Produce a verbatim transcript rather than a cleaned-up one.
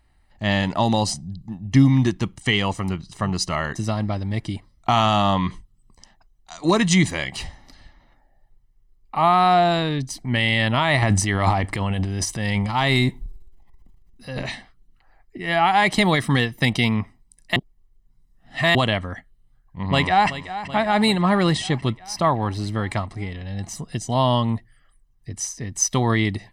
and almost doomed to fail from the from the start. Designed by the Mickey. Um, what did you think? Uh, man, I had zero hype going into this thing. I, uh, yeah, I came away from it thinking, eh, whatever. Mm-hmm. Like, I, like I, I mean, my relationship with Star Wars is very complicated, and it's it's long, it's it's storied,